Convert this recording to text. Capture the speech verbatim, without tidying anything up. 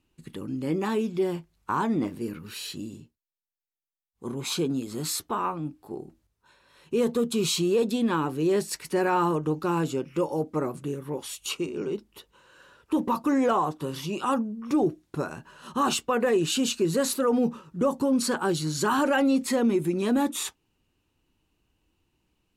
Kdo nenajde a nevyruší. Rušení ze spánku je totiž jediná věc, která ho dokáže doopravdy rozčilit. To pak láteří a dupe, až padají šišky ze stromu, dokonce až za hranicemi v Německu.